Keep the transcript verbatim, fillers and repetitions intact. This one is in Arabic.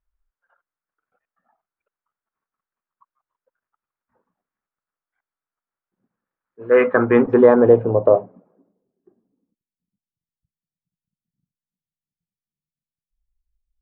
اللي كان بينزل يعمل ايه في المطار؟